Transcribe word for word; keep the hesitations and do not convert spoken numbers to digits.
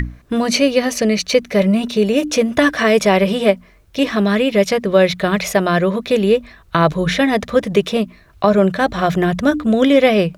मुझे यह सुनिश्चित करने के लिए चिंता खाए जा रही है कि हमारी रजत वर्षगांठ समारोह के लिए आभूषण अद्भुत दिखें और उनका भावनात्मक मूल्य रहे।